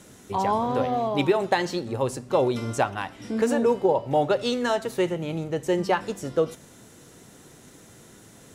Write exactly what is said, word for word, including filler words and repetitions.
你讲的对，你不用担心以后是构音障碍。可是如果某个音呢，就随着年龄的增加，一直都